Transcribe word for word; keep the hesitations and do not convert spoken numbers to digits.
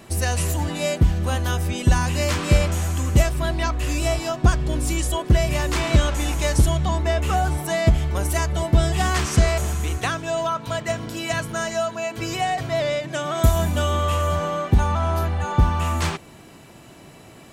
C'est soulier, when I feel araignée. Tout des femmes y a prié, yo pas contre si son play a mis en pile question tombé posé. Moi c'est tombé enraché. Mesdames yo a madame qui est nan yo me bien mais non non.